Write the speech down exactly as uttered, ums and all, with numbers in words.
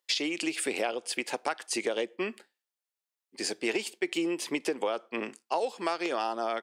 schädlich für Herz wie Tabakzigaretten. Dieser Bericht beginnt mit den Worten: Auch Marihuana